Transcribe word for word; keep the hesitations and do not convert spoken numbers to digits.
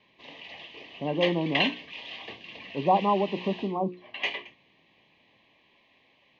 Can I get an amen? Is that not what the Christian life